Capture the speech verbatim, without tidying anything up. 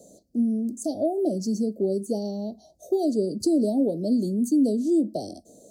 嗯，在欧美这些国家，或者就连我们邻近的日本，